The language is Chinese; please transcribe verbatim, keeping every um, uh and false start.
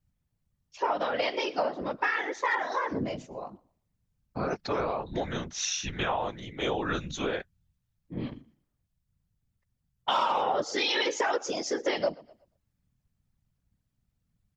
跳到连那个什么八人杀人案都没说。哎，对啊，莫名其妙，你没有认罪。嗯。哦，是因为萧晴是这个